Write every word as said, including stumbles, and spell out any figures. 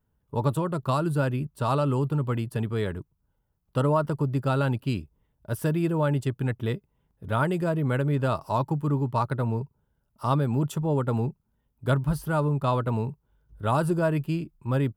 ఒకచోట కాలుజారి చాలా లోతునపడి చనిపోయాడు. తరువాత కొద్దికాలానికి అశరీరవాణి చెప్పినట్లే రాణిగారి మెడమీద ఆకుపురుగు పాకటమూ, ఆమె మూర్ఛపోవటమూ, గర్భస్రావం కావటమూ, రాజుగారికి మరి